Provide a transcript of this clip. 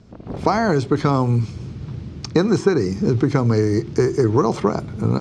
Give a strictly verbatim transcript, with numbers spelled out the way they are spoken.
Fire has become, in the city, has become a, a, a real threat. And